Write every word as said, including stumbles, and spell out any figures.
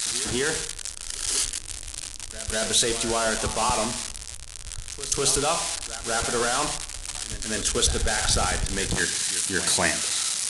here. Grab the safety wire at the bottom, twist it up, wrap it around, and then twist the back side to make your, your clamp.